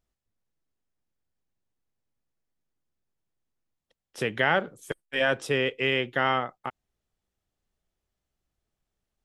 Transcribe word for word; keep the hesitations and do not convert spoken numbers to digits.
Checar, C H E K.